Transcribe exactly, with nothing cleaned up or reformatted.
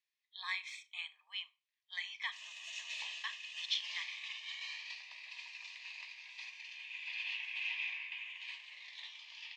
Life and Whim, lấy cảm hứng từ miền Bắc ý chí này.